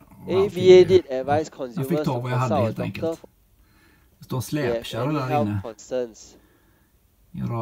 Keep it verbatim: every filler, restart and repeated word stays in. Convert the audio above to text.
A V A did advise consumers to consult a doctor. Det står släpkärra där inne.